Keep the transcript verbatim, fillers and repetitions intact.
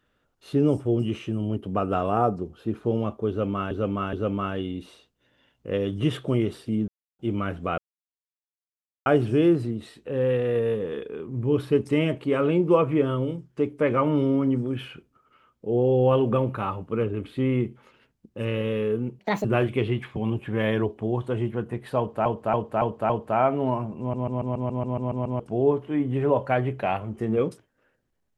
Se não for um destino muito badalado, se for uma coisa mais, a mais, a mais é, desconhecida e mais barata, às vezes é, você tem que, além do avião, ter que pegar um ônibus ou alugar um carro. Por exemplo, se é, na cidade que a gente for não tiver aeroporto, a gente vai ter que saltar, saltar, saltar, saltar, saltar no, no, no, no, no, no, no, no, no aeroporto e deslocar de carro, entendeu?